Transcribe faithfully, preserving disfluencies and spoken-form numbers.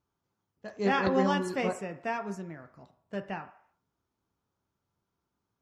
That, that, well, let's face it, that was a miracle. That that